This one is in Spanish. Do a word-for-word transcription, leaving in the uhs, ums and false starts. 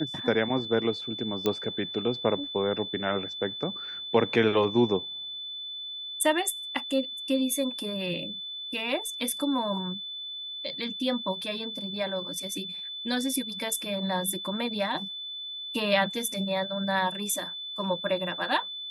Necesitaríamos ver los últimos dos capítulos para poder opinar al respecto, porque lo dudo. ¿Sabes a qué, qué dicen que, que es? Es como el el tiempo que hay entre diálogos y así. No sé si ubicas que en las de comedia, que antes tenían una risa como pregrabada.